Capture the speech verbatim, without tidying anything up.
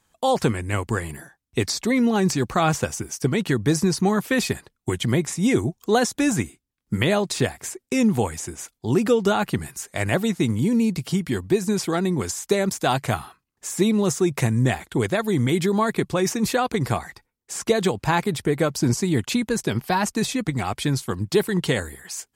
Ultimate no-brainer. It streamlines your processes to make your business more efficient, which makes you less busy. Mail checks, invoices, legal documents, and everything you need to keep your business running with Stamps dot com. Seamlessly connect with every major marketplace and shopping cart. Schedule package pickups and see your cheapest and fastest shipping options from different carriers.